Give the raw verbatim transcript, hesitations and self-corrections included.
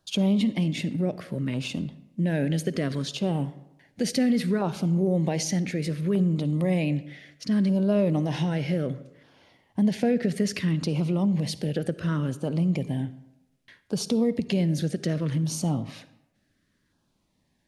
strange and ancient rock formation, known as the Devil's Chair. The stone is rough and worn by centuries of wind and rain, standing alone on the high hill, and the folk of this county have long whispered of the powers that linger there. The story begins with the devil himself.